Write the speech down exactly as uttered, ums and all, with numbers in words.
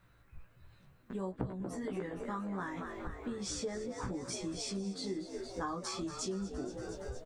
有朋自远方来，必先苦其心志，劳其筋骨。